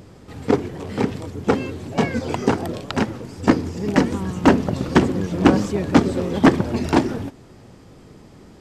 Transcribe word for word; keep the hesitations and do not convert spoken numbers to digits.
Россия, которая